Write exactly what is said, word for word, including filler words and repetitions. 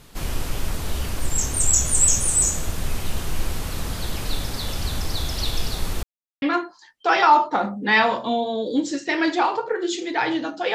Toyota, né? Um, um sistema de alta produtividade da Toyota.